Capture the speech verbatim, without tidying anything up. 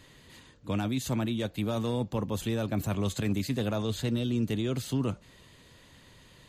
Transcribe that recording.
con aviso amarillo activado por posibilidad de alcanzar los treinta y siete grados en el interior sur.